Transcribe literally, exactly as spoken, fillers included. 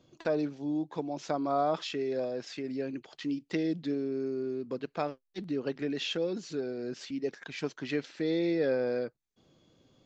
allez-vous, comment ça marche et euh, s'il y a une opportunité de, bon, de parler, de régler les choses, euh, s'il y a quelque chose que j'ai fait. Euh,